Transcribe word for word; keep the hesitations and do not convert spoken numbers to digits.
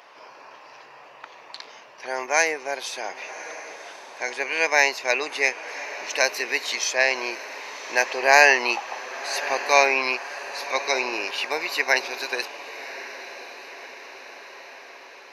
Tramwaje w Warszawie. Także proszę Państwa, ludzie już tacy wyciszeni, naturalni, spokojni, spokojniejsi. Bo wiecie Państwo, co to jest